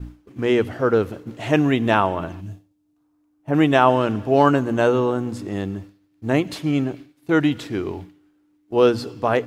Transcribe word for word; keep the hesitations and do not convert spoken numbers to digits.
may have heard of Henry Nouwen. Henry Nouwen, born in the Netherlands in nineteen thirty-two, was by